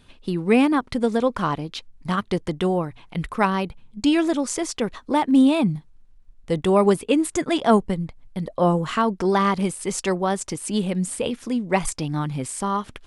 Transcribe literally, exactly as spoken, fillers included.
He ran up to the little cottage, knocked at the door, and cried, "Dear little sister, let me in." The door was instantly opened, and oh, how glad his sister was to see him safely resting on his soft,